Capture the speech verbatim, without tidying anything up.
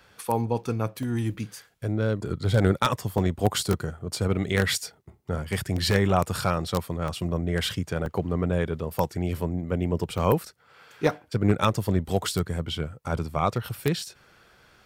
van wat de natuur je biedt. En uh, er zijn nu een aantal van die brokstukken. Want ze hebben hem eerst nou, richting zee laten gaan. Zo van, nou, als we hem dan neerschieten en hij komt naar beneden, dan valt hij in ieder geval bij niemand op zijn hoofd. Ja. Ze hebben nu een aantal van die brokstukken hebben ze uit het water gevist.